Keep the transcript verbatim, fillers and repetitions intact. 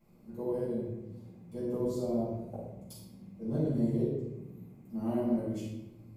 go ahead and get those uh, eliminated. All right, I'm going to